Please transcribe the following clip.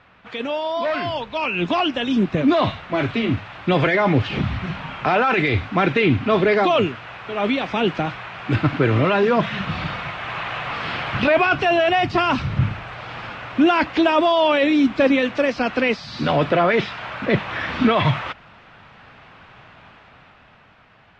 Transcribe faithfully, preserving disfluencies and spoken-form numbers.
Que no. Gol, gol, gol del Inter. No, Martín, nos fregamos. Alargue, Martín, nos fregamos. Gol, pero había falta. Pero no la dio. Rebate de derecha. La clavó el Inter y el tres a tres. No, otra vez. No.